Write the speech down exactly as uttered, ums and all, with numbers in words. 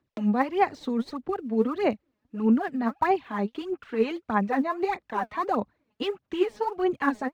ᱢᱩᱢᱵᱟᱭ ᱨᱮᱭᱟᱜ ᱥᱩᱨᱥᱩᱯᱩᱨ ᱵᱩᱨᱩ ᱨᱮ ᱱᱩᱱᱟᱹᱜ ᱱᱟᱯᱟᱭ ᱦᱟᱭᱠᱤᱝ ᱴᱨᱮᱞ ᱯᱟᱸᱡᱟ ᱧᱟᱢ ᱨᱮᱭᱟᱜ ᱠᱟᱛᱷᱟ ᱫᱚ ᱤᱧ ᱛᱤᱥ ᱦᱚᱸ ᱵᱟᱹᱧ ᱟᱸᱥ